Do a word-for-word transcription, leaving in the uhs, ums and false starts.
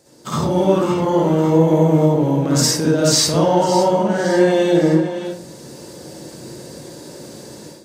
خرما مست دستان